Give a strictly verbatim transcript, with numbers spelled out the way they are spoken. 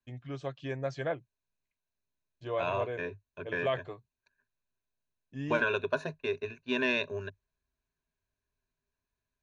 incluso aquí en Nacional, Giovanni Ah, ok, Moreno, ok, el ok. flaco. Y Bueno, lo que pasa es que él tiene un